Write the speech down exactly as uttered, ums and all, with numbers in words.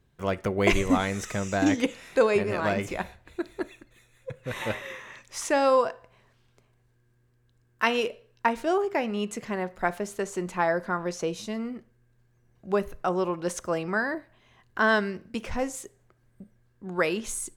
like the wavy lines come back. Yeah, the wavy lines, like... yeah. So I I feel like I need to kind of preface this entire conversation with a little disclaimer, um, because race